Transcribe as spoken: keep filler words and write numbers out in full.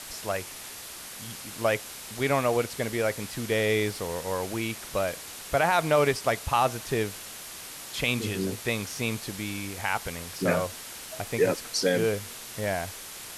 It's like, like we don't know what it's going to be like in two days or, or a week, but but I have noticed like positive changes mm-hmm. and things seem to be happening. So yeah. I think yep, it's same. good. Yeah.